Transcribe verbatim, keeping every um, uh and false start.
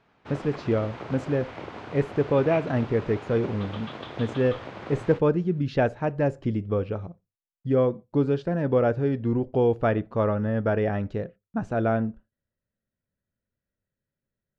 مثل چیا؟ مثل استفاده از انکر تکست‌های عمومی، مثل استفاده بیش از حد از کلیدواژه‌ها یا گذاشتن عبارت‌های دروغ و فریبکارانه برای انکر. مثلا